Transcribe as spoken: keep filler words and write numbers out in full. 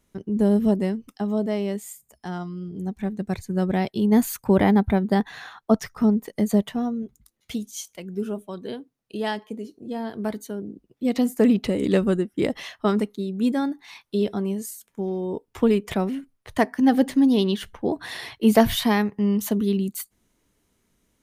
do wody, a woda jest um, naprawdę bardzo dobra i na skórę naprawdę odkąd zaczęłam pić tak dużo wody, ja kiedyś, ja bardzo, ja często liczę ile wody piję, mam taki bidon i on jest pół, półlitrowy, tak nawet mniej niż pół i zawsze mm, sobie lic,